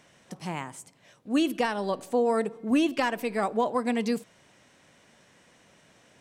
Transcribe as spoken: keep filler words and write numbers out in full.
the past. We've got to look forward. We've got to figure out what we're going to do.